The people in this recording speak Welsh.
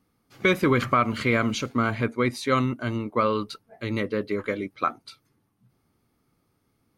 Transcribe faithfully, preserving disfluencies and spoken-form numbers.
Beth yw eich barn chi am sut mae heddweithio'n yn gweld unedau diogelu plant?